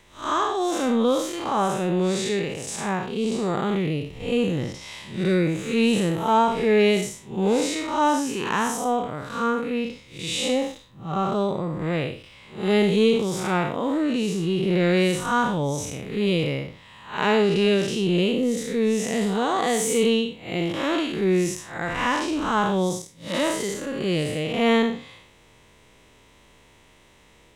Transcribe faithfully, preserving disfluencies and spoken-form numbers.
I wasn't looking at even running even even operated motion coffee asphalt or concrete shift bottle or break. When vehicles drive over these weak areas, potholes get created. Iowa D O T maintenance crews as well as city and county crews are patching potholes just as quickly as they can.